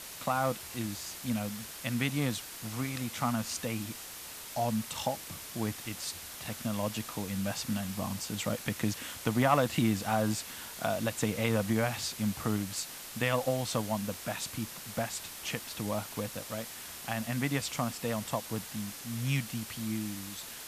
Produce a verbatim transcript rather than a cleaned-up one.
Cloud is, you know, NVIDIA is really trying to stay on top with its technological investment and advances, right? Because the reality is, as uh, let's say A W S improves, they'll also want the best people, best chips to work with it, right? And NVIDIA is trying to stay on top with the new D P Us,